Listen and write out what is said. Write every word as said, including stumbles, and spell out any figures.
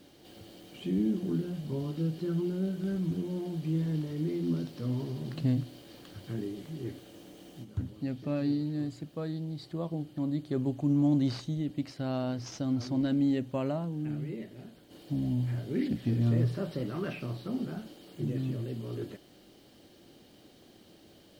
Sur le bord de Terre-Neuve, mon bien-aimé m'attend. Ok. Allez. Il y a pas une, c'est pas une histoire où on dit qu'il y a beaucoup de monde ici et puis que ça, ça, son ami n'est pas là ou... Ah oui, là. Oh, ah oui, c'est, c'est, ça c'est dans la chanson là. Il est mmh. sur les bords de Terre.